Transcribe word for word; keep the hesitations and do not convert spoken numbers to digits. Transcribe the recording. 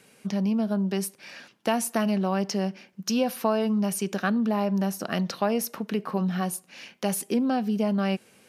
Unternehmerin bist, dass deine Leute dir folgen, dass sie dranbleiben, dass du ein treues Publikum hast, das immer wieder neue